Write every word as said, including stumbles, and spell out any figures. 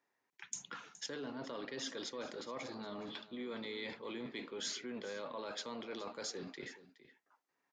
Selle nädala keskel soetas Arsenal Lyoni Olympique'ist ründaja Alexandre Lacazette'i.